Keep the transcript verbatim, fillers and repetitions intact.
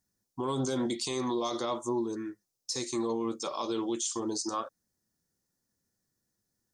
One of them became Lagavulin, taking over the other which one is not.